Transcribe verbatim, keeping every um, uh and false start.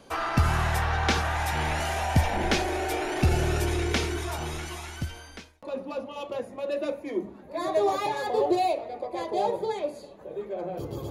Com as duas mãos pra cima, desafio. Lado A e lado B. Cadê o flash? Tá ligado?